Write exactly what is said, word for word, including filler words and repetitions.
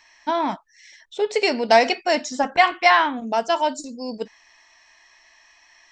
아, 솔직히 뭐 날개뼈에 주사 뺨뺨 맞아가지고 뭐